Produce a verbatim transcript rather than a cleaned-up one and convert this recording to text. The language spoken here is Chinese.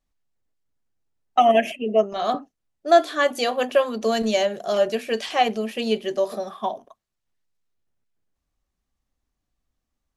哦，是的呢。那他结婚这么多年，呃，就是态度是一直都很好吗？